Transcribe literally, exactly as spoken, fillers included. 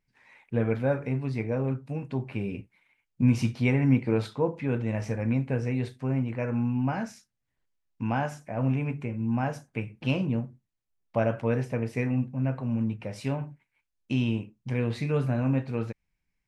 La verdad, hemos llegado al punto que ni siquiera el microscopio de las herramientas de ellos pueden llegar más, más a un límite más pequeño para poder establecer un- una comunicación y reducir los nanómetros